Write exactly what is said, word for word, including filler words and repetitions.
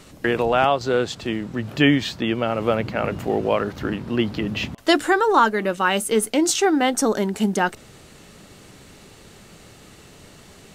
It allows us to reduce the amount of unaccounted for water through leakage. The PrimaLogger device is instrumental in conducting